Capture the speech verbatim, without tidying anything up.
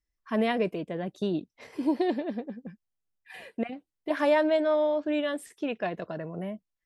跳ね上げていただきね、で、早めのフリーランス切り替えとかでもね、